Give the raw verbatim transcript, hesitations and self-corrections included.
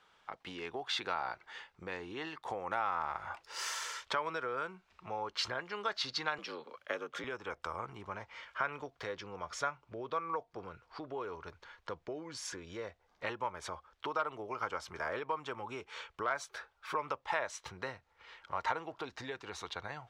비애곡 시간 매일 코나. 자, 오늘은 뭐 지난주인가 지지난주에도 들려드렸던 이번에 한국 대중음악상 모던록 부문 후보에 오른 The Balls의 앨범에서 또 다른 곡을 가져왔습니다. 앨범 제목이 Blast from the Past인데 어, 다른 곡들 들려드렸었잖아요.